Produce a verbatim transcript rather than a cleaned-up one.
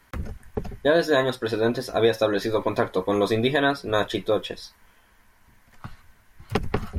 Ya desde años precedentes había establecido contacto con los indígenas Nachitoches.